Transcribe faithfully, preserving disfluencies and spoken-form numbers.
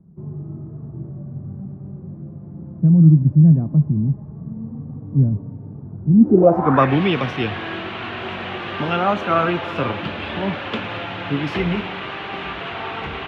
Saya mau duduk di sini, ada apa sih ini? Iya. Ini simulasi gempa bumi ya pasti ya? Mengenal skala Richter. Oh, di sini.